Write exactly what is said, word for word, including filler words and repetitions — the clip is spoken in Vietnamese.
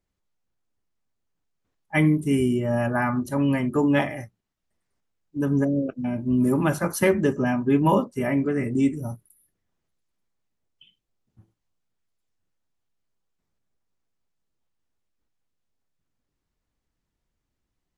Anh thì à, làm trong ngành công nghệ, đâm ra là nếu mà sắp xếp được làm remote thì anh có thể đi được.